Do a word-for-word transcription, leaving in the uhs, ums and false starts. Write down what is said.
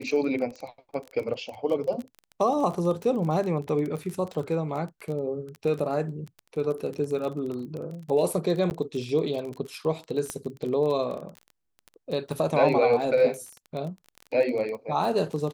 الشغل اللي كان صاحبك مرشحه لك ده؟ اه اعتذرت لهم عادي، ما انت بيبقى في فترة كده معاك، آه، تقدر عادي تقدر تعتذر قبل ال... هو اصلا كده كده ما كنتش جو يعني، ما كنتش رحت لسه، كنت اللي هو اتفقت معاهم ايوه على ايوه ميعاد فاهم. بس، فاهم. ايوه ايوه فاهم. فعادي اعتذرت